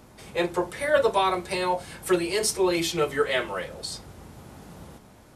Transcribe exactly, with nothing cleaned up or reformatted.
and prepare the bottom panel for the installation of your M rails.